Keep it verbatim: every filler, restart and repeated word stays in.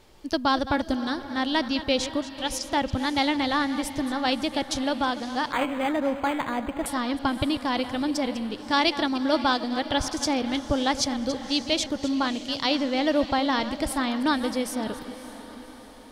తో బాధపడుతున్న నర్లా దీపేష్కు ట్రస్ట్ తరపున నెల నెల అందిస్తున్న వైద్య ఖర్చుల్లో భాగంగా ఐదు వేల రూపాయల ఆర్థిక సాయం పంపిణీ కార్యక్రమం జరిగింది. కార్యక్రమంలో భాగంగా ట్రస్ట్ చైర్మన్ పుల్లా చందు దీపేష్ కుటుంబానికి ఐదు వేల రూపాయల ఆర్థిక సాయంను అందజేశారు.